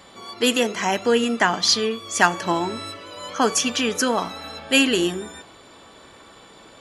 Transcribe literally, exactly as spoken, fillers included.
微电台播音导师小童，后期制作威灵。